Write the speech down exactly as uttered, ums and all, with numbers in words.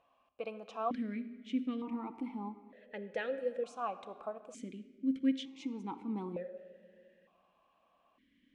Bidding the child hurry, she followed her up the hill and down the other side to a part of the city with which she was not familiar.